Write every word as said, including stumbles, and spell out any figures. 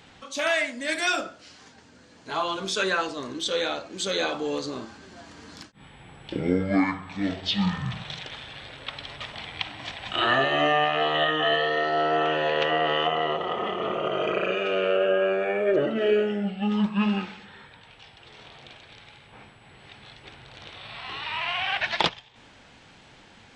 Chain, nigga. Now hold on, let me show y'all something. Let me show y'all. Let me show y'all boys something.